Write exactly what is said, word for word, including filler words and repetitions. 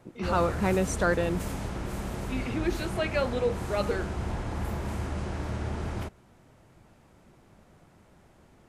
yeah. how it kind of started. He, he was just like a little brother.